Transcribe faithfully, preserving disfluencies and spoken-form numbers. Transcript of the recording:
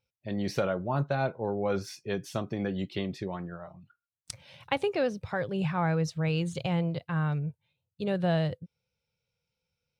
and you said, I want that? Or was it something that you came to on your own? I think it was partly how I was raised. And, um, you know, the